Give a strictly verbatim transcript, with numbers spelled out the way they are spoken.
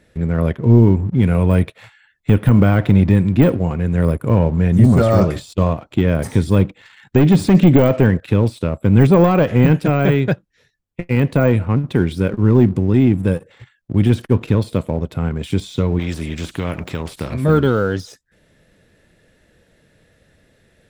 and they're like, oh, you know, like he'll come back and he didn't get one, and they're like, oh man, you, you must suck. really suck. Yeah, because like they just think you go out there and kill stuff, and there's a lot of anti anti hunters that really believe that we just go kill stuff all the time. It's just so easy. You just go out and kill stuff. Murderers.